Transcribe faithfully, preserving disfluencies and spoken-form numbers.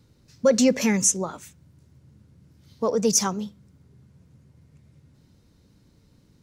What do your parents love? What would they tell me?